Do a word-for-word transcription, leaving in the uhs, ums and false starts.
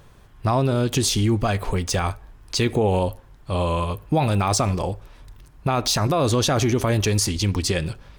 然后呢就骑 U-Bike 回家，结果呃忘了拿上楼。那想到的时候下去就发现 Jency 已经不见了，